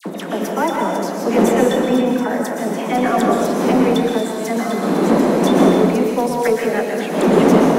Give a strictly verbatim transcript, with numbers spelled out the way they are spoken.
That's five pounds. We can send the greeting cards and ten envelopes, ten greeting cards, ten envelopes. Beautiful spray paint that picture.